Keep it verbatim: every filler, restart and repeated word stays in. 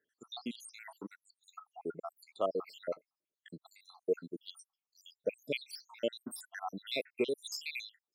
receive sacraments and baptized and that's not this